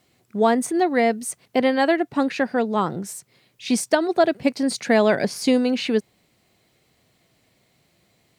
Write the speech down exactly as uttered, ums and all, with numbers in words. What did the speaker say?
once in the ribs and another to puncture her lungs. She stumbled out of Picton's trailer, assuming she was